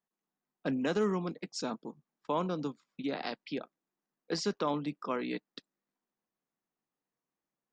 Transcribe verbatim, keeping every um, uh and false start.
Another Roman example, found on the Via Appia, is the Townley Caryatid.